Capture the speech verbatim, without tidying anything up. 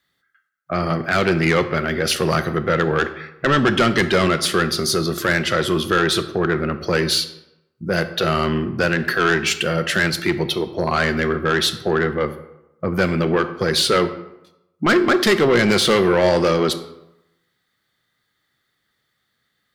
um, out in the open, I guess, for lack of a better word. I remember Dunkin' Donuts, for instance, as a franchise, was very supportive in a place that um, that encouraged uh, trans people to apply, and they were very supportive of of them in the workplace. So my my takeaway on this overall, though, is